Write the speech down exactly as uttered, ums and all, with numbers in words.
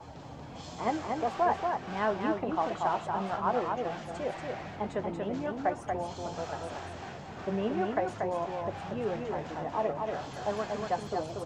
And, and guess what? Now you now can you call the shots on your auto insurance too. Enter the Name Your Price tool for Progressive. The Name Your Price tool puts you in charge of your auto insurance by working just the way it's